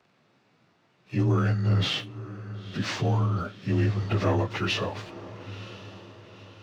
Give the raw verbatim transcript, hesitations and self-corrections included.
You were in this before you even developed yourself.